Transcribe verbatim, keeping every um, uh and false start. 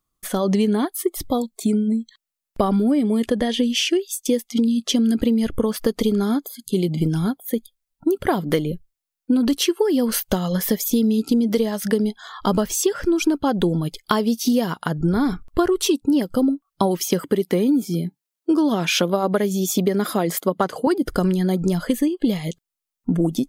Сал двенадцать с полтинной. По-моему, это даже еще естественнее, чем, например, просто тринадцать или двенадцать. Не правда ли? Но до чего я устала со всеми этими дрязгами? Обо всех нужно подумать, а ведь я одна, поручить некому, а у всех претензии. Глаша, вообрази себе, нахальство, подходит ко мне на днях и заявляет: «Будете